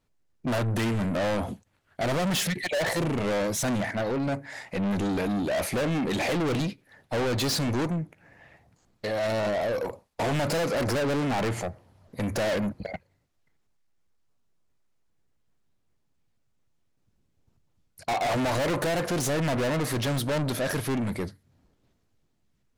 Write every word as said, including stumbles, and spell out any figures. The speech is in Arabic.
مات دايما، اه. انا بقى مش فاكر اخر آه، ثانية احنا قلنا ان ال- الافلام الحلوة ليه هو جيسون بورن. آه، هما ثلاث اجزاء ده اللي انا عارفهم. انت انت- آه، هما غيروا كاركتر زي ما بيعملوا في جيمس بوند في اخر فيلم كده.